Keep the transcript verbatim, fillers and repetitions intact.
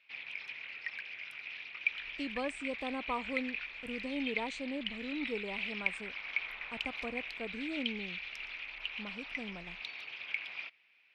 ती बस येताना पाहून हृदय निराशेने भरून गेले आहे माझे. आता परत कधी येईन मी, माहीत नाही मला.